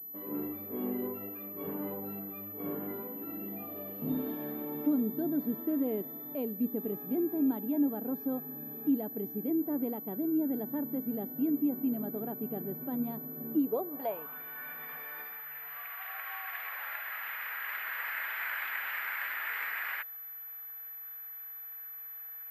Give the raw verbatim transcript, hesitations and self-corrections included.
Con todos ustedes, el vicepresidente Mariano Barroso y la presidenta de la Academia de las Artes y las Ciencias Cinematográficas de España, Yvonne Blake.